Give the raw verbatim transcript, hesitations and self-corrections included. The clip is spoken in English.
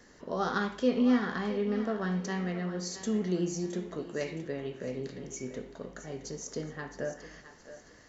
Oh, arcade, yeah, I remember one time when I was too lazy to cook, very, very, very lazy to cook. I just didn't have the